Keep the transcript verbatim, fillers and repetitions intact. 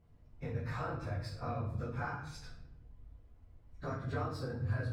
in the context of the past. Doctor Johnson has